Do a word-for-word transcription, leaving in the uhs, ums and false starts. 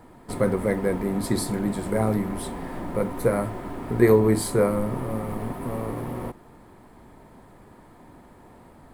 despite the fact that they insist on religious values, but uh, they always uh, uh,